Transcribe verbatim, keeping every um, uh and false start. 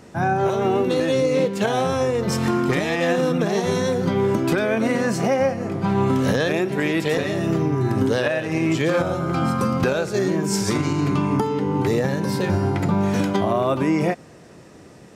How many times can a man turn his head and pretend that he just doesn't see the answer? Or the